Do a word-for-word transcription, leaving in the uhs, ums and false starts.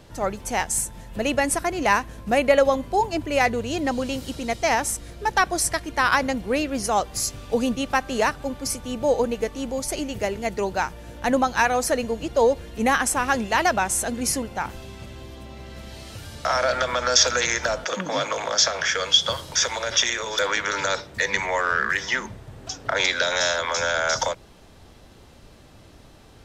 test. Maliban sa kanila, may dalawampung empleyado rin na muling ipinatest matapos kakitaan ng gray results o hindi pa tiyak kung positibo o negatibo sa iligal nga droga. Anumang araw sa linggong ito, inaasahang lalabas ang resulta. Ara naman na sa lahi natin kung anong mga sanctions, no? Sa mga G O, we will not anymore renew ang ilang uh, mga